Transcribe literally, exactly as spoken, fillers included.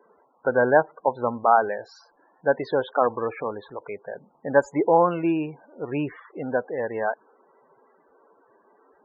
to the left of Zambales, that is where Scarborough Shoal is located. And that's the only reef in that area.